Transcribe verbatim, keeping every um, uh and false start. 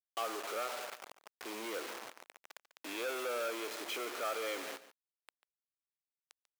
a lucrat prin el. El este cel care